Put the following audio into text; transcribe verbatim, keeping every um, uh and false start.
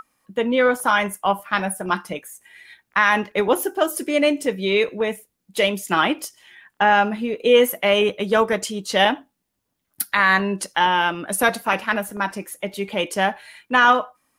the neuroscience of HANA Semantics. And it was supposed to be an interview with James Knight, um, who is a, a yoga teacher and um, a certified HANA Semantics educator. Now,